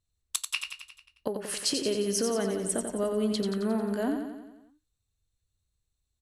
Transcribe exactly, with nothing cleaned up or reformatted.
Obufuki erizooba niriza kuba bwingi munonga.